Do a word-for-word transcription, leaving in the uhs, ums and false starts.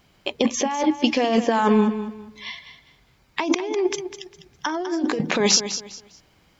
It's sad because um I didn't I was a good person.